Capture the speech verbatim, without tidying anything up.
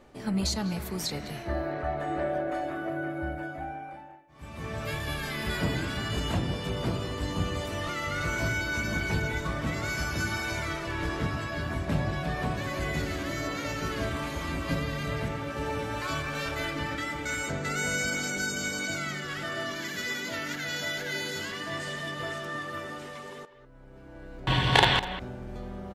हमेशा महफूज रहते हैं।